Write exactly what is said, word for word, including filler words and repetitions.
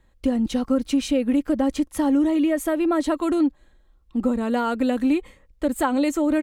त्यांच्या घरची शेगडी कदाचित चालू राहिली असावी माझ्याकडून. घराला आग लागली तर चांगलेच ओरडतील.